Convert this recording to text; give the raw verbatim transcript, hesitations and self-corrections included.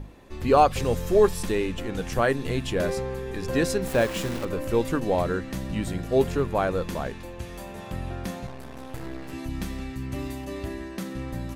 The optional fourth stage in the Trident H S is disinfection of the filtered water using ultraviolet light.